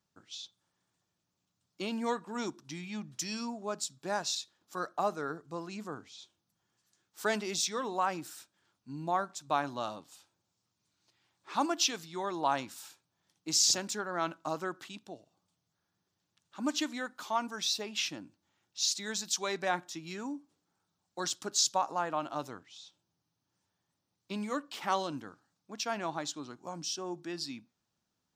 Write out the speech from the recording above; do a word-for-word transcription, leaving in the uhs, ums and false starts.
In your group, do you do what's best for other believers? Friend, is your life marked by love? How much of your life is centered around other people? How much of your conversation steers its way back to you or puts spotlight on others? In your calendar, which I know high school is like, well, I'm so busy.